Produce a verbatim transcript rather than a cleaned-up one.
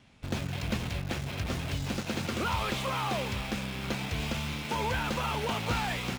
Forever will be